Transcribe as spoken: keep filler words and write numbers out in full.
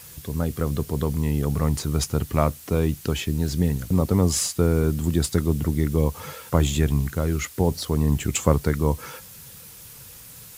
To najprawdopodobniej obrońcy Westerplatte i to się nie zmienia. Natomiast dwudziestego drugiego października, już po odsłonięciu czwartego